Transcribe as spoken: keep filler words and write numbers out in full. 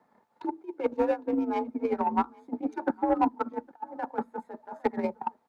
Tutti i peggiori avvenimenti di Roma si dice che furono progettati da questa setta segreta.